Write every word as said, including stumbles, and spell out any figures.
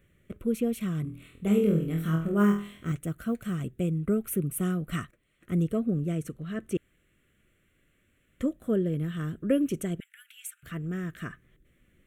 ผู้เชี่ยวชาญได้เลยนะคะเพราะว่าอาจจะเข้าข่ายเป็นโรคซึมเศร้าค่ะอันนี้ก็ห่วงใยสุขภาพจิตทุกคนเลยนะคะเรื่องจิตใจเป็นเรื่องที่สำคัญมากค่ะ